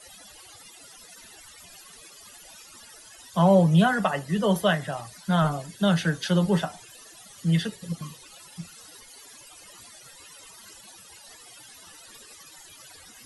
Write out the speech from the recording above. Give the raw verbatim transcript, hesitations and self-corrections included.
哦，你要是把鱼都算上，那那是吃的不少。你是